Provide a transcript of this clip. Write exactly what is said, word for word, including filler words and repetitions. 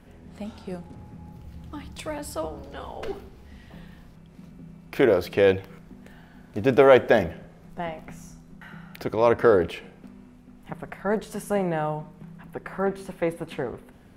Thank you. My dress, oh no. Kudos, kid. You did the right thing. Thanks. It took a lot of courage. Have the courage to say no. Have the courage to face the truth.